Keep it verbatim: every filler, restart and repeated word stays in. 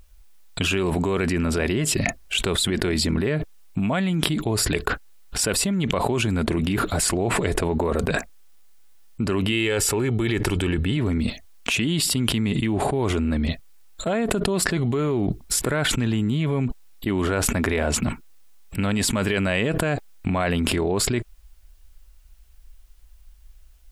Жил в городе Назарете, что в Святой Земле, маленький ослик, совсем не похожий на других ослов этого города. Другие ослы были трудолюбивыми, чистенькими и ухоженными, а этот ослик был страшно ленивым и ужасно грязным. Но, несмотря на это, маленький ослик